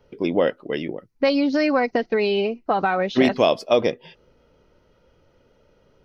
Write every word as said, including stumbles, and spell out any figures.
work where you work? They usually work the three twelve-hour shifts. Three twelves. Okay.